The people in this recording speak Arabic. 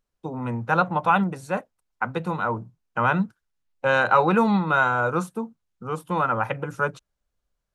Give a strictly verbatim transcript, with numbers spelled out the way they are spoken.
من ثلاث مطاعم بالذات حبيتهم قوي. تمام. آه، اولهم آه، روستو. روستو انا بحب الفرايد